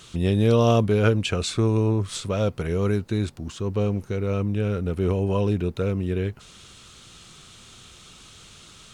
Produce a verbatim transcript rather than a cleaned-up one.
měnila během času své priority způsobem, které mě nevyhovovaly do té míry,